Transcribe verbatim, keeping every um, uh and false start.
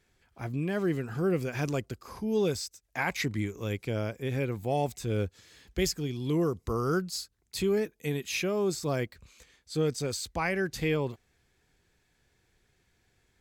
I've never even heard of that had like the coolest attribute. Like uh, it had evolved to basically lure birds to it. And it shows like, so it's a spider-tailed